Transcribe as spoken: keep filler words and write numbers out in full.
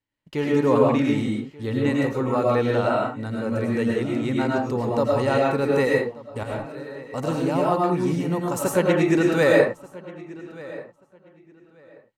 ಕೇಳಿರೋ ಅಂಗಡಿಲಿ ಎಣ್ಣೆ ತಗೊಳ್ಳುವಾಗಲೆಲ್ಲ ನನಗೆ ಅದರಿಂದ ಎಲ್ಲಿ ಏನಾಗುತ್ತೋ ಅಂತ ಭಯ ಆಗ್ತಿರತ್ತೆ. ಅದ್ರಲ್ಲಿ ಯಾವಾಗಲೂ ಏನೇನೋ ಕಸ ಕಡ್ಡಿ ಬಿದ್ದಿರುತ್ತವೆ.